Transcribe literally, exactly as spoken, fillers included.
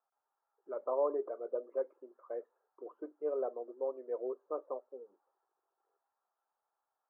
La parole est à Madame Jacqueline Fraysse, pour soutenir l'amendement numéro cinq cent onze.